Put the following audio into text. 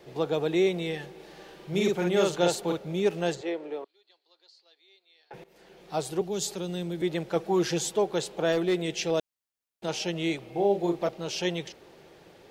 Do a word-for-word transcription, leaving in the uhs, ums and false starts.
благоволение, мир принес Господь мир на землю, людям благословение. А с другой стороны, мы видим, какую жестокость проявления человека по отношению к Богу и по отношению к